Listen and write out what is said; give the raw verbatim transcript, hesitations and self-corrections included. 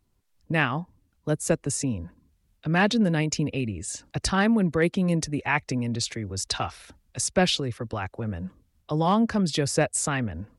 Now, let's set the scene. Imagine the nineteen eighties, a time when breaking into the acting industry was tough, especially for Black women. Along comes Josette Simon,